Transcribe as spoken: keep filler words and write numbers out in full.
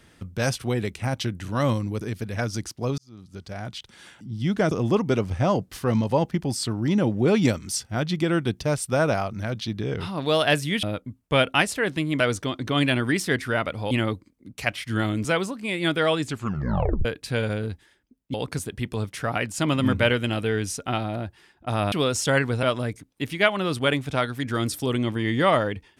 the best way to catch a drone with if it has explosives attached. You got a little bit of help from, of all people, Serena Williams. How'd you get her to test that out, and how'd she do? Oh, well, as usual. Uh, but I started thinking about I was go going down a research rabbit hole, you know, catch drones. I was looking at, you know, there are all these different to because that people have tried. Some of them are better than others. Uh, uh, it started with like, if you got one of those wedding photography drones floating over your yard,